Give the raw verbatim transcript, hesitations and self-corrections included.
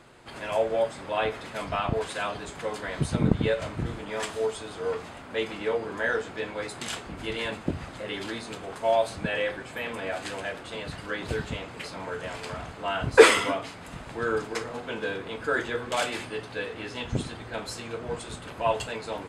in all walks of life to come buy a horse out of this program. Some of the yet unproven young horses, or maybe the older mares, have been ways people can get in at a reasonable cost, and that average family out here will have a chance to raise their champion somewhere down the line. So uh, we're, we're hoping to encourage everybody that uh, is interested to come see the horses, to follow things on